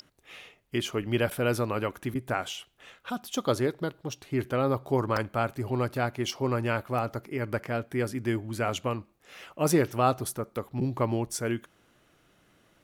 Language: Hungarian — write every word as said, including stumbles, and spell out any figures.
És hogy mire fel ez a nagy aktivitás? Hát csak azért, mert most hirtelen a kormánypárti honatják és honanyák váltak érdekelté az időhúzásban. Azért változtattak munkamódszerük,